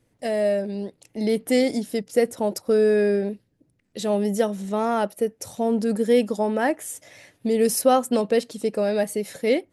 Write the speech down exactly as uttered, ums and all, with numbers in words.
Euh, l'été, il fait peut-être entre, euh, j'ai envie de dire vingt à peut-être trente degrés grand max, mais le soir, ça n'empêche qu'il fait quand même assez frais.